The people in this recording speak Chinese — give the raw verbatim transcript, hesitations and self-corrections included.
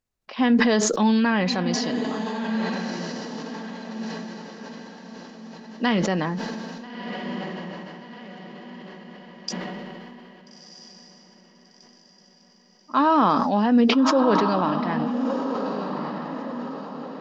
Campus Online 上面选的吗？那你在哪？啊，我还没听说过这个网站呢。